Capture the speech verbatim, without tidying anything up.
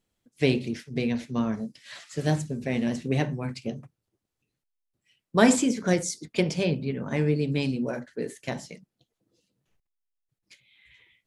vaguely from being from Ireland. So that's been very nice, but we haven't worked together. My scenes were quite contained, you know. I really mainly worked with Cassian.